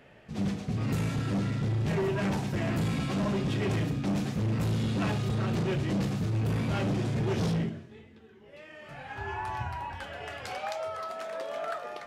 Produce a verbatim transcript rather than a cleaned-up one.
Maybe that's fair. I'm only kidding. I'm just not living. I'm just wishing.